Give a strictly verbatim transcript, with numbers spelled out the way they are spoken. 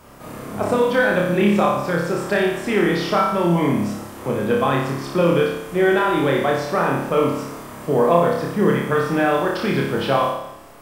A soldier and a police officer sustained serious shrapnel wounds when a device exploded near an alleyway by Strand Close. Four other security personnel were treated for shock.